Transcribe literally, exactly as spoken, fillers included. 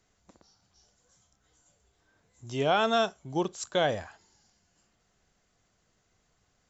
диана гурцкая